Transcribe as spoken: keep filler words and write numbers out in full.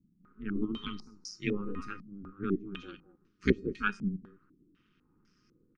you know, a lot of times see a lot of Tesla really trying to push their Tesla.